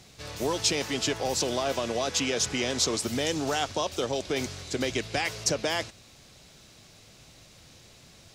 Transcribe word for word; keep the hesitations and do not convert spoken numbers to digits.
World Championship also live on Watch E S P N. So as the men wrap up, they're hoping to make it back to back.